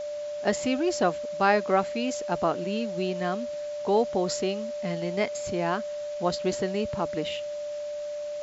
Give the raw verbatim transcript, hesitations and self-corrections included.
A series of biographies about Lee Wee Nam, Goh Poh Seng and Lynnette Seah was recently published.